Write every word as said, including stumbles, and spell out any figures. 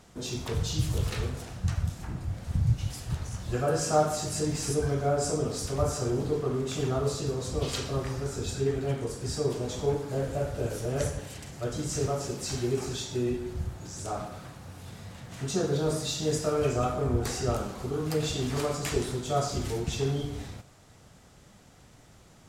devadesát tři celá sedm megahertzů dostovat se limitou pro vyučení znalosti do osmého srpna dva tisíce dvacet čtyři vydaný pod spisovou značkou E R T V dva tisíce dvacet tři devět set čtyři za. Účinné veřejnost ještě je stanovený zákonem o vysílání. Podrobnější informace jsou součástí poučení